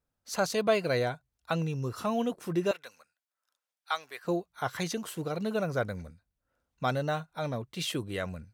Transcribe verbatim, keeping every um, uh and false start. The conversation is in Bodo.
सासे बायग्राया आंनि मोखाङावनो खुदै गारदोंमोन। आं बेखौ आखाइजों सुगारनो गोनां जादोंमोन, मानोना आंनाव टिस्यु गैयामोन।